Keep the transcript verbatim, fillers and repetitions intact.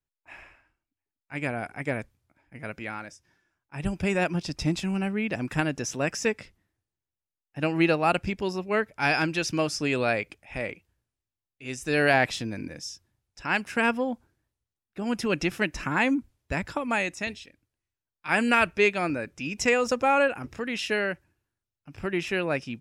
I gotta, I gotta, I gotta be honest. I don't pay that much attention when I read. I'm kind of dyslexic. I don't read a lot of people's work. I, I'm just mostly like, hey, is there action in this? Time travel? Going to a different time? That caught my attention. I'm not big on the details about it. I'm pretty sure, I'm pretty sure like he